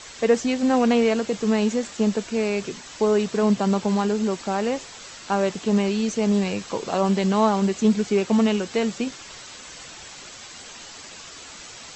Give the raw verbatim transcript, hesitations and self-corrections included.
Pero sí es una buena idea lo que tú me dices. Siento que puedo ir preguntando como a los locales, a ver qué me dicen y me, a dónde no, a dónde sí, inclusive como en el hotel, ¿sí?